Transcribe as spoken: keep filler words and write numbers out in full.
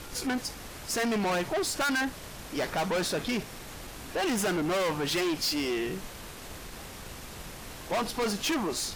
Sammy morre com o Stunner. E acabou isso aqui. Feliz ano novo, gente. Pontos positivos.